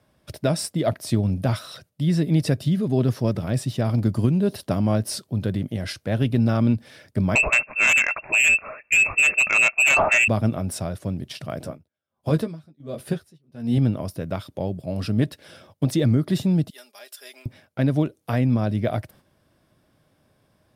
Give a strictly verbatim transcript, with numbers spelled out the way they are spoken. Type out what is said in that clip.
Das die Aktion Dach. Diese Initiative wurde vor dreißig Jahren gegründet, damals unter dem eher sperrigen Namen Gemeinbaren Anzahl von Mitstreitern. Heute machen über vierzig Unternehmen aus der Dachbaubranche mit und sie ermöglichen mit ihren Beiträgen eine wohl einmalige Aktion.